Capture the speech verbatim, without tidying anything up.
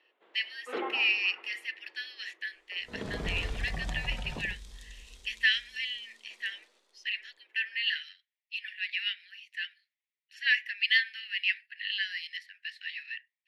Debo decir que, que se ha portado bastante, bastante bien. Una que otra vez que, bueno, que estábamos en, estábamos, salimos a comprar un helado y nos lo llevamos y estábamos, tú sabes, caminando, veníamos con el helado y en eso empezó a llover.